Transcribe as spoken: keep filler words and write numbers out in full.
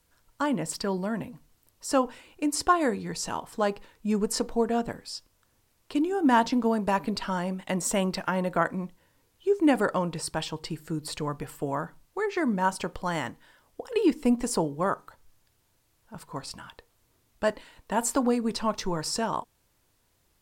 Ina's still learning. So inspire yourself like you would support others. Can you imagine going back in time and saying to Ina Garten, "You've never owned a specialty food store before. Where's your master plan? Why do you think this will work?" Of course not. But that's the way we talk to ourselves.